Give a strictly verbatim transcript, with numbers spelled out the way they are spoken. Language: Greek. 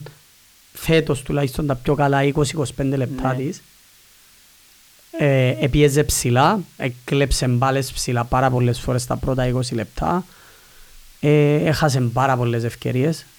φέτος τουλάχιστον τα πιο καλά είκοσι με είκοσι πέντε λεπτά ναι. της. Ε, επίεζε ψηλά, έκλεψε μπάλες ψηλά πάρα πολλές φορές τα πρώτα είκοσι λεπτά. Ε, έχασε πάρα πολλές ευκαιρίες.